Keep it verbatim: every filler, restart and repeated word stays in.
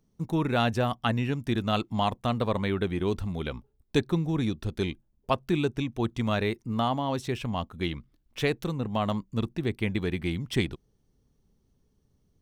തിരുവിതാംകൂർ രാജാ അനിഴം തിരുനാൾ മാർത്താണ്ഡവർമ്മയുടെ വിരോധം മൂലം തെക്കുംകൂർ യുദ്ധത്തിൽ പത്തില്ലത്തിൽ പോറ്റിമാരെ നാമാവശേഷമാക്കുകയും ക്ഷേത്രനിർമ്മാണം നിർത്തിവെക്കേണ്ടിവരുകയും ചെയ്തു